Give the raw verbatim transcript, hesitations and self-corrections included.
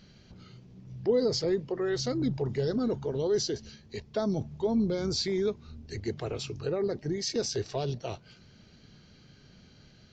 pueda seguir progresando, y porque además los cordobeses estamos convencidos de que para superar la crisis hace falta